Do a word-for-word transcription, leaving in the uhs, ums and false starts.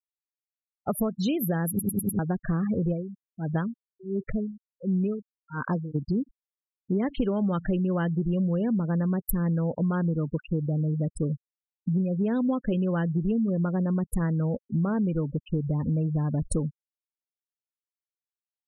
For Jesus, abaka eri father kai new agedi yakirwo mwaka-ini wa ngiri ĩmwe magana matano ma mĩrongo kenda na ithatũ nginyagia mwaka-ini wa ngiri ĩmwe magana matano ma mĩrongo kenda na ithathatũ.